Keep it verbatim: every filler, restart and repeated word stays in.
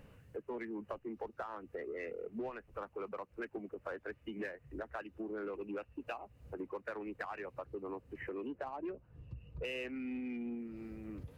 è stato un risultato importante, e buona è stata la collaborazione comunque fra le tre sigle sindacali pur nelle loro diversità, il corteo unitario ha fatto da uno striscione unitario. E,